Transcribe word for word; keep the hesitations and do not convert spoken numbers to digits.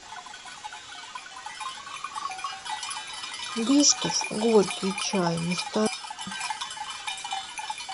Листов горький чай, не старый.